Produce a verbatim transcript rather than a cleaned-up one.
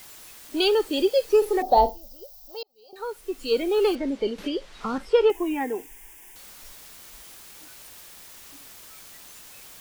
నేను తిరిగి చేసిన ప్యాకేజీ మీ వేర్ హౌస్ కి చేరనే లేదని తెలిసి ఆశ్చర్యపోయాను.